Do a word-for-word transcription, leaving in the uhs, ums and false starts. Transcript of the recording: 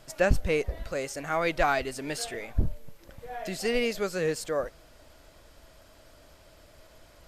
His death place and how he died is a mystery. Thucydides was a historian.